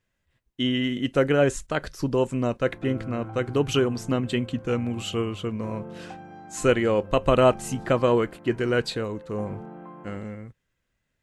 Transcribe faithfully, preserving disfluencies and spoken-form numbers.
I, i ta gra jest tak cudowna, tak piękna, tak dobrze ją znam dzięki temu, że, że no serio, paparazzi kawałek kiedy leciał, to... Yy...